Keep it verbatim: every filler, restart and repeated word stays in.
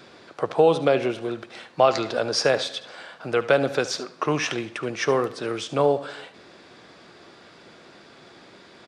Proposed measures will be modelled and assessed, and their benefits crucially to ensure that there is no